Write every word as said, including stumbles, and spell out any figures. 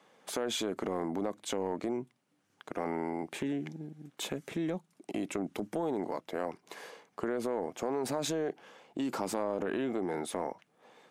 수아 씨의 그런 문학적인 그런 필체, 필력이 좀 돋보이는 것 같아요. 그래서 저는 사실 이 가사를 읽으면서